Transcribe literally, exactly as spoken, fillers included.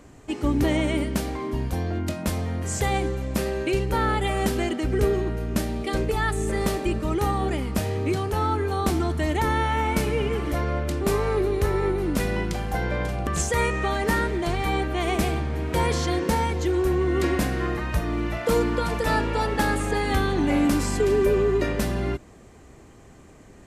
Di comer, se il mare verde blu cambiasse di colore, io non lo noterei. Mm. Se poi la neve che scende giù, tutto a un tratto andasse all'insù.